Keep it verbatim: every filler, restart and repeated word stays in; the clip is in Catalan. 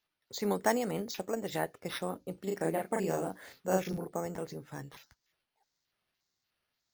Simultàniament, s'ha plantejat que això implica llarg període de desenvolupament dels infants.